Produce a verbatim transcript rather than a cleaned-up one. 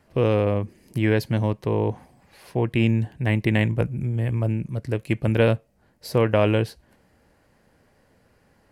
US में हो तो फोर्टीन नाइन्टी नाइन में मन, मतलब कि पंद्रह सौ डॉलर्स